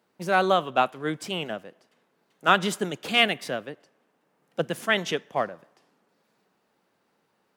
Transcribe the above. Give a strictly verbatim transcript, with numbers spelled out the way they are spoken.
Things that I love about the routine of it. Not just the mechanics of it, but the friendship part of it.